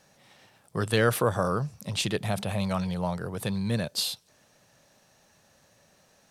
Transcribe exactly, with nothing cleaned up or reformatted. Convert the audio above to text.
were there for her, and she didn't have to hang on any longer. Within minutes,